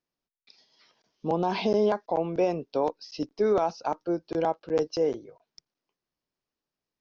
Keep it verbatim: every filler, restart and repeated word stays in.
Monaĥeja konvento situas apud la preĝejo.